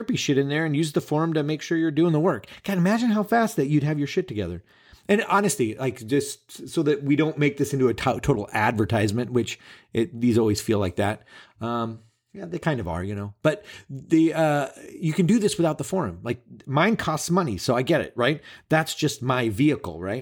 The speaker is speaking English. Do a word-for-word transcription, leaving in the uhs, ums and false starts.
shit in there and use the form to make sure you're doing the work. God, imagine how fast that you'd have your shit together. And honestly, like just so that we don't make this into a to- total advertisement, which it, these always feel like that. Um, yeah, they kind of are, you know, but the, uh, you can do this without the forum. Like mine costs money. So I get it, right? That's just my vehicle, right?